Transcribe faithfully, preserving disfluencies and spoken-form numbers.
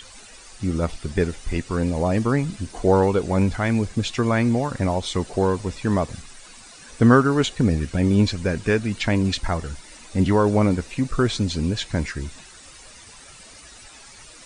You left a bit of paper in the library. You quarreled at one time with Mister Langmore and also quarreled with your mother. The murder was committed by means of that deadly Chinese powder, and you are one of the few persons in this country